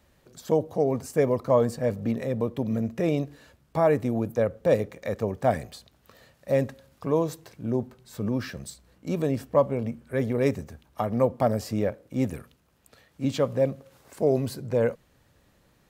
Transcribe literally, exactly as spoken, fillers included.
So-called stablecoins have been able to maintain parity with their peg at all times. And closed-loop solutions, even if properly regulated, are no panacea either. Each of them forms their